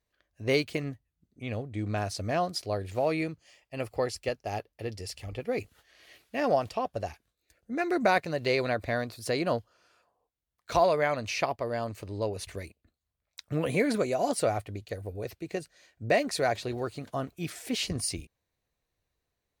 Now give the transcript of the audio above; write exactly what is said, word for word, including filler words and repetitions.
they can, you know, do mass amounts, large volume, and of course get that at a discounted rate. Now, on top of that, remember back in the day when our parents would say, you know, call around and shop around for the lowest rate. Well, here's what you also have to be careful with, because banks are actually working on efficiency.